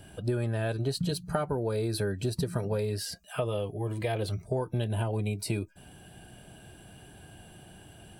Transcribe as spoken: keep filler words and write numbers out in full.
doing that, and just, just proper ways, or just different ways how the Word of God is important and how we need to